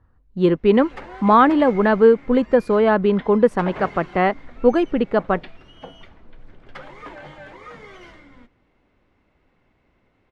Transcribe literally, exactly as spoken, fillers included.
இருப்பினும், மாநில உணவு புளித்த சோயாபீன் கொண்டு சமைக்கப்பட்ட புகைப்பிடிக்கப்பட்ட